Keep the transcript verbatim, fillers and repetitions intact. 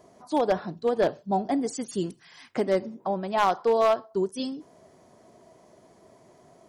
做的很多的蒙恩的事情，可能我们要多读经，